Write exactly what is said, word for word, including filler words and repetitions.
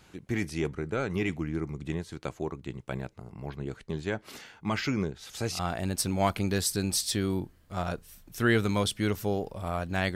перед зеброй, да, нерегулируемый, где нет светофора, где непонятно, можно ехать, нельзя. Машины в соседях. Uh, and it's in walking distance to uh, three of the most beautiful uh, Niagara